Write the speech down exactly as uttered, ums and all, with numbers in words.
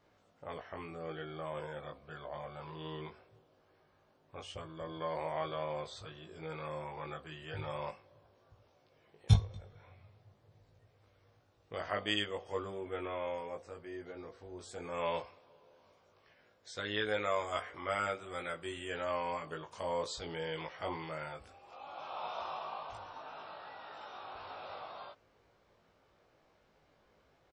الحمد لله رب العالمين، وصلى الله على سيدنا ونبينا وحبيب قلوبنا وطبيب نفوسنا سيدنا أحمد ونبينا أبي القاسم محمد